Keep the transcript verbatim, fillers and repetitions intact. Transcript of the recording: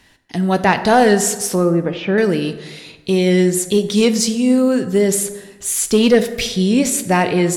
And what that does, slowly but surely, is it gives you this state of peace that is